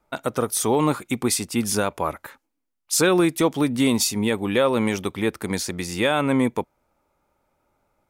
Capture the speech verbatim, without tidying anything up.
на аттракционах и посетить зоопарк. Целый теплый день семья гуляла между клетками с обезьянами,